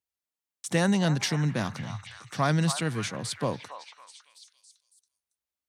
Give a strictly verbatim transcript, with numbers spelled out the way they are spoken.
Standing on the Truman balcony, the Prime Minister of Israel spoke.